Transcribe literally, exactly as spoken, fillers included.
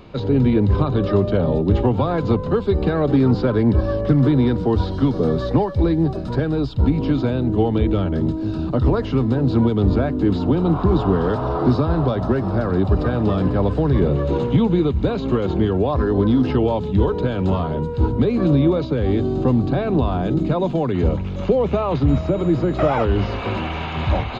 West Indian Cottage Hotel, which provides a perfect Caribbean setting convenient for scuba, snorkeling, tennis, beaches, and gourmet dining. A collection of men's and women's active swim and cruise wear designed by Greg Parry for Tan Line, California. You'll be the best dressed near water when you show off your tan line. Made in the U S A from Tan Line, California. four thousand seventy-six dollars.